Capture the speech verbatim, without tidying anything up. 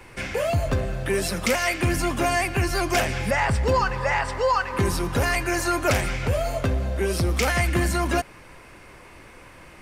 Grizzle grind, grizzle grind, grizzle grind. Last warning, last warning. Grizzle grind, grizzle grind. Grizzle grind, grizzle grind.